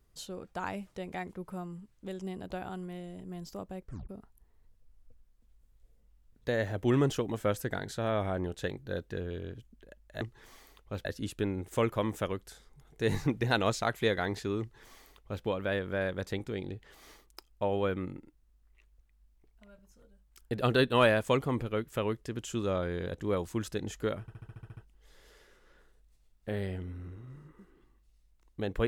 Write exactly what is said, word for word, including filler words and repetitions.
så dig, dengang du kom væltende ind ad døren med, med en stor backpack på? Da hr. Buhlmann så mig første gang, så har han jo tænkt, at, øh, at I spændte fuldkommen forrygt. Det, det har han også sagt flere gange siden. Og har spurgt, hvad, hvad, hvad tænkte du egentlig? Og, øhm, og hvad betyder det? Et, og, når jeg er fuldkommen forrygt, det betyder, øh, at du er jo fuldstændig skør. Øhm, men på